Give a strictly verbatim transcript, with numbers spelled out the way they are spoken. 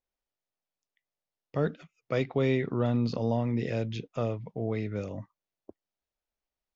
Part of the bikeway runs along the edge of Wayville.